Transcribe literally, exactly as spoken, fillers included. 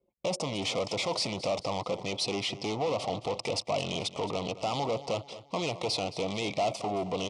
Ezt a műsort a sokszínű tartalmakat népszerűsítő Vodafone Podcast Pioneers programja támogatta, aminek köszönhetően még átfogóbban